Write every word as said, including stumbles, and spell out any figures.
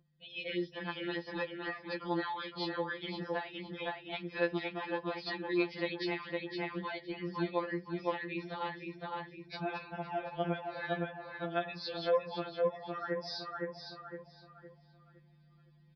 He is synonymous with practical knowledge or insight, insight, input, input, a question creates a challenge, what is your, your, these thoughts, these thoughts, these thoughts.